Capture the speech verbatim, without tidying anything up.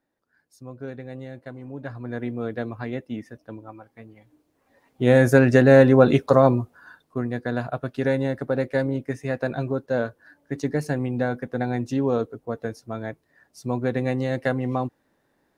Semoga dengannya kami mudah menerima dan menghayati serta mengamalkannya. Ya Zal Jalali wal Ikram, kurniakanlah apa kiranya kepada kami kesihatan anggota, kecergasan minda, ketenangan jiwa, kekuatan semangat. Semoga dengannya kami mampu